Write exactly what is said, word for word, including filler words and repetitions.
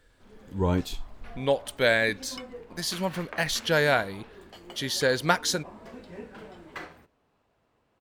Right. Not bad. This is one from S J A. She says, Max and...